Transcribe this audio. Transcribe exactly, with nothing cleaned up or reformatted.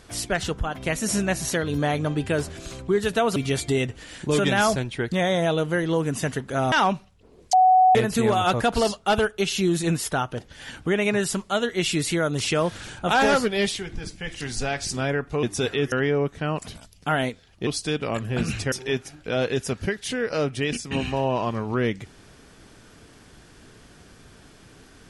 special podcast. This isn't necessarily Magnum because we were just that was what we just did. Logan-centric. So now, yeah, yeah, yeah, very Logan-centric. Uh, now, get into uh, a couple of other issues in Stop It. We're going to get into some other issues here on the show. Of I course, have an issue with this picture Zack Snyder posted. It's a Stereo account. All right. Posted on his... Ter- it's, uh, it's a picture of Jason Momoa on a rig.